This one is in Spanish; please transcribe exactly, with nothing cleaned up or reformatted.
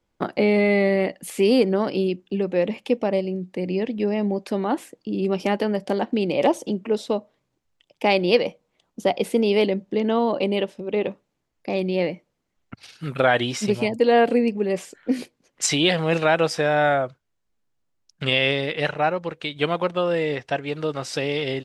Eh, sí, ¿no? Y lo peor es que para el interior llueve mucho más. Y imagínate dónde están las mineras, incluso cae nieve. O sea, ese nivel en pleno enero, febrero, cae nieve. Rarísimo. Imagínate la ridiculez. Sí, es muy raro, o sea, eh, es raro porque yo me acuerdo de estar viendo, no sé,